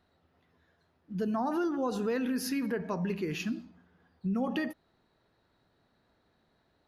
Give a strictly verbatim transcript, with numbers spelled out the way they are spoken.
The novel was well received at publication, noted